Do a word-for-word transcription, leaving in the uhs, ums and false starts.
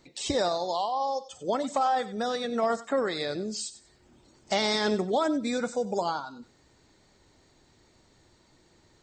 kill all twenty-five million North Koreans and one beautiful blonde.